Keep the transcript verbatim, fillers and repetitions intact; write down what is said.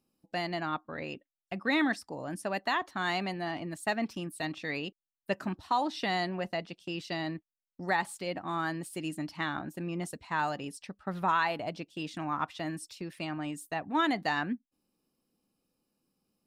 open and operate a grammar school. And so at that time in the in the seventeenth century, the compulsion with education rested on the cities and towns, the municipalities, to provide educational options to families that wanted them.